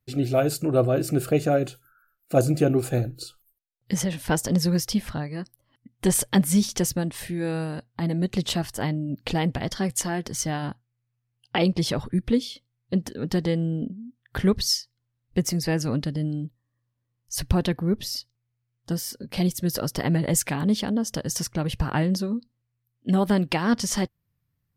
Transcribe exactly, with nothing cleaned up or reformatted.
sich nicht leisten oder weil es eine Frechheit, weil sind ja nur Fans. Ist ja fast eine Suggestivfrage. Das an sich, dass man für eine Mitgliedschaft einen kleinen Beitrag zahlt, ist ja eigentlich auch üblich unter den Clubs, beziehungsweise unter den Supporter Groups. Das kenne ich zumindest aus der M L S gar nicht anders. Da ist das, glaube ich, bei allen so. Northern Guard ist halt